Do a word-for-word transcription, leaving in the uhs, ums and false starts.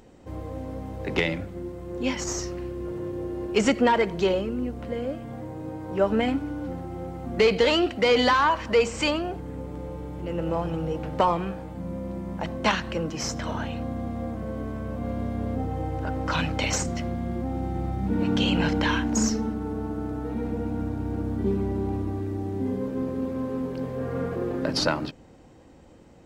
The game? Yes. Is it not a game you play? Your men? They drink, they laugh, they sing, and in the morning they bomb, attack, and destroy. A contest. A game of darts. That sounds